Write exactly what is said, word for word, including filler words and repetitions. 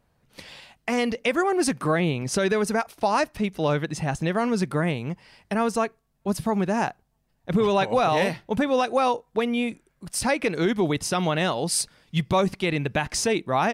And everyone was agreeing. So there was about five people over at this house and everyone was agreeing. And I was like, what's the problem with that? And people were like, well, yeah. well, people were like, well, when you take an Uber with someone else, you both get in the back seat, right?